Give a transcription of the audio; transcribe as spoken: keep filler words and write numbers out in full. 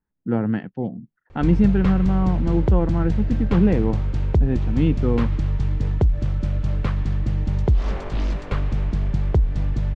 Lo armé, pum. A mí siempre me ha armado, me ha gustado armar esos típicos Legos, desde chamito.